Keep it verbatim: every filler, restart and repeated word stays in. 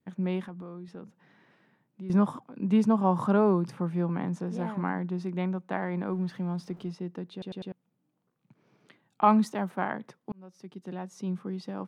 echt mega boos. Dat, die, is nog, die is nogal groot voor veel mensen, ja. zeg maar. Dus ik denk dat daarin ook misschien wel een stukje zit dat je, je angst ervaart om dat stukje te laten zien voor jezelf.